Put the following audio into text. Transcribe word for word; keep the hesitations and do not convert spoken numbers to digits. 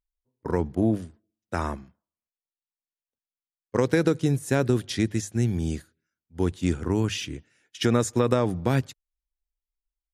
пробув там. Проте до кінця довчитись не міг, бо ті гроші, що наскладав батько,